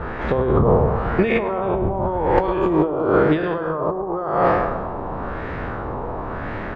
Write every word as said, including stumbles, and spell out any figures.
toliko. Nikoga ne bi mogao podići do jednoga druga.